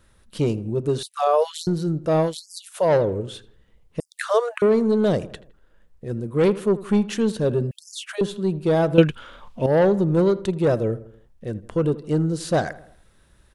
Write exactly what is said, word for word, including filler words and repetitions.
king, with his thousands and thousands of followers, had come during the night, and the grateful creatures had industriously gathered all the millet together and put it in the sack.